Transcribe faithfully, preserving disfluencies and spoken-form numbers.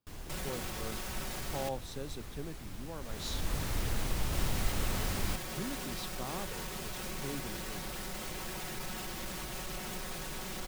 For Paul says of Timothy, you are my son. Timothy's father was a pagan.